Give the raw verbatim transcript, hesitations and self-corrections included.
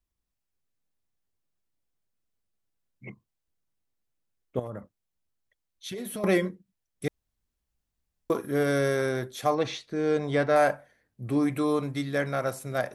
Doğru. Şey sorayım. e, çalıştığın ya da duyduğun dillerin arasında